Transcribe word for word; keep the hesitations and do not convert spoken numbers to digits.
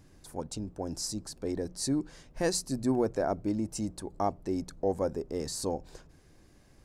fourteen point six beta two has to do with the ability to update over the air. So